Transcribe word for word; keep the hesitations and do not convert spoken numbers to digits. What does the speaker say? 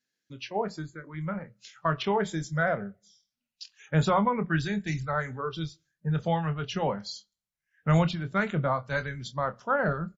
The choices that we make. Our choices matter. And so I'm going to present these nine verses in the form of a choice. And I want you to think about that, and it's my prayer